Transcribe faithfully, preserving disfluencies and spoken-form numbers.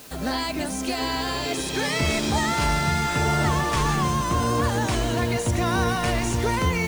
Like a skyscraper, like a skyscraper.